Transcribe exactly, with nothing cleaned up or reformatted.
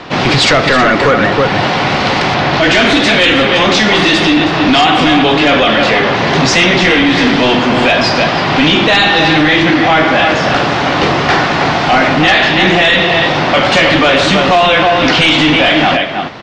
and construct our own equipment. Our jumpsuits are made of a puncture-resistant, non-flammable Kevlar material, the same material used in a bulletproof vest. Beneath that is an arrangement of hard pads. Our neck and head are protected by a suit collar and caged impact helmet.